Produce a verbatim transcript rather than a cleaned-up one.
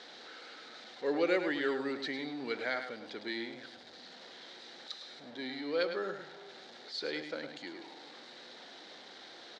or whatever your routine would happen to be, do you ever say thank you?